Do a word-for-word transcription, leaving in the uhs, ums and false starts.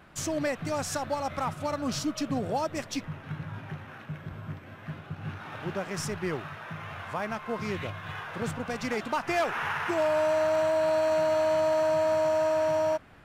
Meteu essa bola para fora no chute do Robert. Arruda recebeu. Vai na corrida. Trouxe pro pé direito. Bateu! Gol!